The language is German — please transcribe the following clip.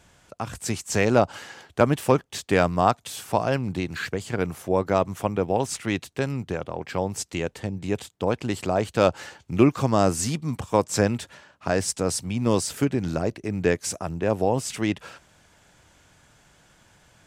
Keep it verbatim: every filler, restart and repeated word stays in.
achtzig Zähler. Damit folgt der Markt vor allem den schwächeren Vorgaben von der Wall Street, denn der Dow Jones, der tendiert deutlich leichter. null Komma sieben Prozent heißt das Minus für den Leitindex an der Wall Street.